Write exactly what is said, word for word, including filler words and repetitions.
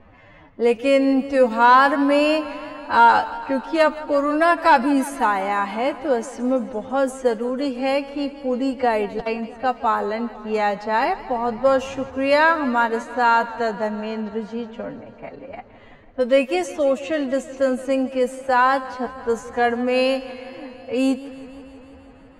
लेकिन त्योहार में आ, क्योंकि अब कोरोना का भी साया है तो इसमें बहुत ज़रूरी है कि पूरी गाइडलाइंस का पालन किया जाए। बहुत बहुत शुक्रिया हमारे साथ धर्मेंद्र जी जुड़ने के लिए। तो देखिए, सोशल डिस्टेंसिंग के साथ छत्तीसगढ़ में ईद